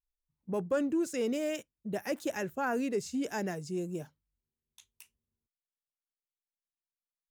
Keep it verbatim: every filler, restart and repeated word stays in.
babban dutse ne da ake alfahari da shi a Najeriya.